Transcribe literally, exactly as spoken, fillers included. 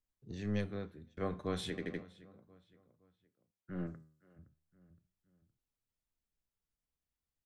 人脈だと一番詳しいから。うん。